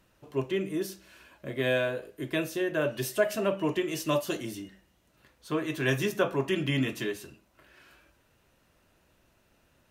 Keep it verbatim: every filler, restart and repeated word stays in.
Protein is, uh, you can say the destruction of protein is not so easy. So it resists the protein denaturation.